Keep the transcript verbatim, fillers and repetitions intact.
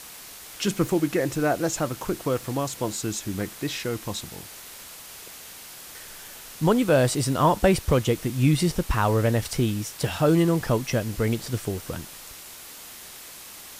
Just before we get into that, let's have a quick word from our sponsors who make this show possible. Monuverse is an art-based project that uses the power of N F Ts to hone in on culture and bring it to the forefront.